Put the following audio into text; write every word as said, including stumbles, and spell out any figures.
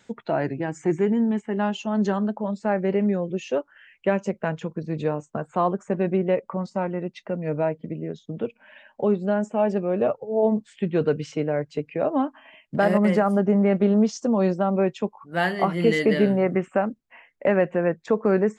Çok da ayrı. Yani Sezen'in mesela şu an canlı konser veremiyor oluşu gerçekten çok üzücü aslında. Sağlık sebebiyle konserlere çıkamıyor, belki biliyorsundur. O yüzden sadece böyle home stüdyoda bir şeyler çekiyor ama ben onu Evet, canlı dinleyebilmiştim. O yüzden böyle çok ben de ah keşke dinledim. dinleyebilsem. Evet evet, çok öyle